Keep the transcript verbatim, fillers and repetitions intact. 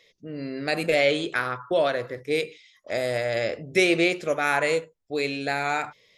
mh, Maribei ha a cuore, perché eh, deve trovare quella